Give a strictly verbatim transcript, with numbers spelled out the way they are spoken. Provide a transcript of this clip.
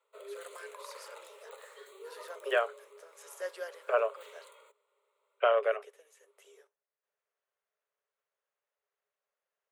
su hermano, soy su amiga, yo soy su amiga, ya. Entonces te ayudaré a claro. recordar. Claro, claro. Que tiene sentido.